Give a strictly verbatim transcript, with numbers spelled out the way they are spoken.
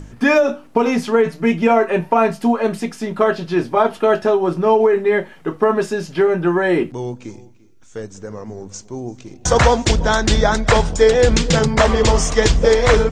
Still, police raids Big Yard and finds two M sixteen cartridges. Vybz Kartel was nowhere near the premises during the raid. Okay. Feds them a move spooky. So come put on the handcuff them. Remember me must get bail.